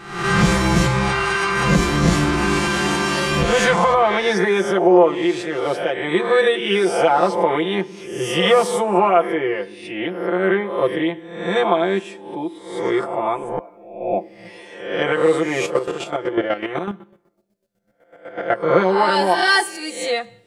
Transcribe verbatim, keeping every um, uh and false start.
Мені здається, було більш ніж достатньо відповідей, і зараз повинні з'ясувати ті тренери, котрі не мають тут своїх команд. О, я так розумію, що розпочинати буде Аліна. Так, ми говоримо... Здравствуйте!